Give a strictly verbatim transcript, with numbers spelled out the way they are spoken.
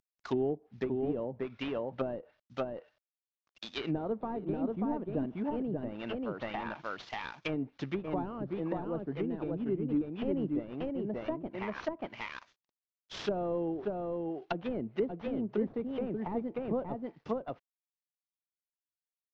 Cool, big cool, deal, big deal. But but in the other five games, other you five haven't done you haven't anything, done in, the anything first half. in the first half. And to be and quite honest, in that West Virginia game, you didn't do anything, anything in the second in the second half. So so again, this again, game through six games hasn't put hasn't put a